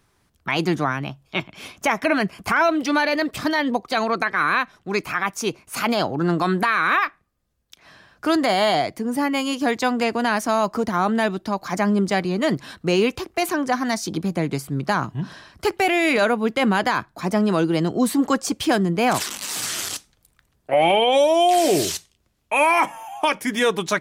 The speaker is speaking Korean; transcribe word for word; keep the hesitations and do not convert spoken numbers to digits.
많이들 좋아하네. 자, 그러면 다음 주말에는 편한 복장으로다가 우리 다 같이 산에 오르는 겁니다. 그런데 등산행이 결정되고 나서 그 다음 날부터 과장님 자리에는 매일 택배 상자 하나씩이 배달됐습니다. 응? 택배를 열어볼 때마다 과장님 얼굴에는 웃음꽃이 피었는데요. 오! 아, 드디어 도착.